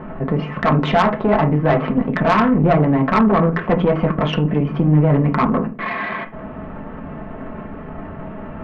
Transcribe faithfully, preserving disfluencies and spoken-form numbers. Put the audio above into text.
То есть из Камчатки обязательно икра, вяленая камбала. Вот, кстати, я всех прошу привезти на вяленые камбалы.